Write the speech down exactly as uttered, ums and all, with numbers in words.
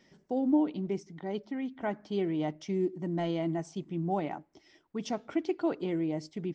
formal investigatory criteria to the mayor, Nasipi Moyo, which are critical areas to be